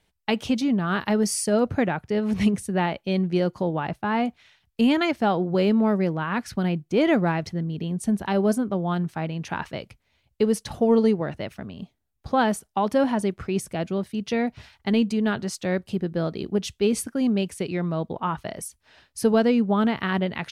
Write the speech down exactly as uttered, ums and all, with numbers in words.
I kid you not, I was so productive thanks to that in-vehicle Wi-Fi. And I felt way more relaxed when I did arrive to the meeting since I wasn't the one fighting traffic. It was totally worth it for me. Plus, Alto has a pre-schedule feature and a do not disturb capability, which basically makes it your mobile office. So whether you want to add an extra